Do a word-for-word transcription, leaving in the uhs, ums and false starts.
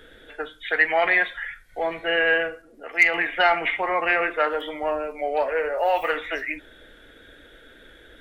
estas cerimónias, onde realizamos, foram realizadas uma, uma, obras